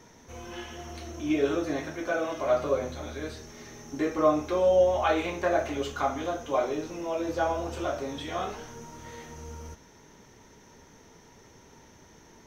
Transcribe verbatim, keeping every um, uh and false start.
y eso lo tiene que aplicar uno para todo. Entonces de pronto hay gente a la que los cambios actuales no les llama mucho la atención,